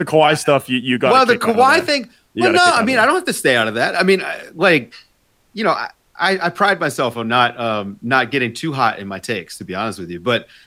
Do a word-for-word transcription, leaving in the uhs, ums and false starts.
The Kawhi stuff, you, you got Well, the Kawhi thing, well, no, I mean, I don't have to stay out of that. I mean, I, like, you know, I, I, I pride myself on not um, not getting too hot in my takes, to be honest with you. But